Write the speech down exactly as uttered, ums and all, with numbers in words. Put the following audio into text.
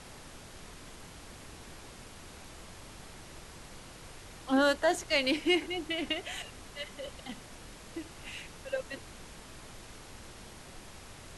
ああ、確かに。黒べ